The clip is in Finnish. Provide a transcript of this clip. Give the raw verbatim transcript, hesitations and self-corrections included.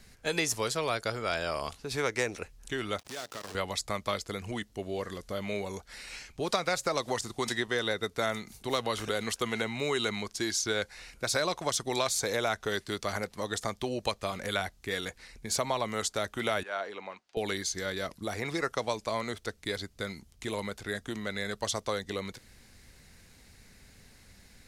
Niin se voisi olla aika hyvä, joo. Se olisi hyvä genre. Kyllä, jääkarhuja vastaan taistelen huippuvuorilla tai muualla. Puhutaan tästä elokuvasta, että kuitenkin vielä jätetään tulevaisuuden ennustaminen muille, mutta siis eh, tässä elokuvassa kun Lasse eläköityy tai hänet oikeastaan tuupataan eläkkeelle, niin samalla myös tämä kylä jää ilman poliisia ja lähin virkavalta on yhtäkkiä sitten kilometrien, kymmenien, jopa satojen kilometrien